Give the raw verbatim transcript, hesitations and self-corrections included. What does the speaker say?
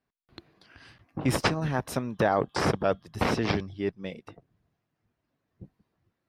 He still had some doubts about the decision he had made.